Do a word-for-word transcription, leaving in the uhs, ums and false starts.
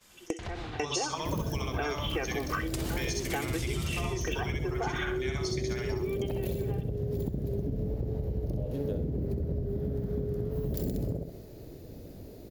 Manager, euh, qui a compris que c'est un petit sujet que je reste pas.